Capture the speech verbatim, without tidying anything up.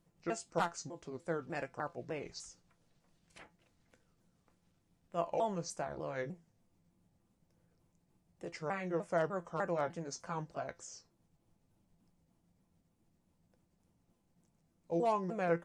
just proximal to the third metacarpal base. The ulmus styloid. The triangular fibrocartilaginous complex. Along the metacarpal